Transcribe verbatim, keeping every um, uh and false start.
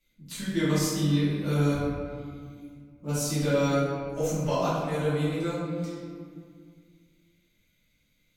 Züge, was sie äh, was sie da offenbart, mehr oder weniger.